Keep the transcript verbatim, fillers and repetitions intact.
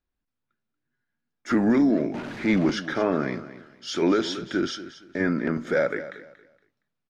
To rule he was kind, solicitous, and emphatic.